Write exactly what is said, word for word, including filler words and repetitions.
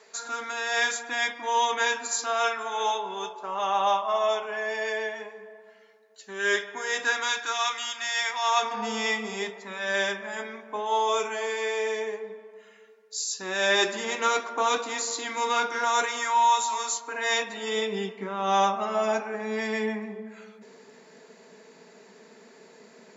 Tecum et salutare, te quidem Domine omni tempore, sed in hoc potissimum gloriosus predicare,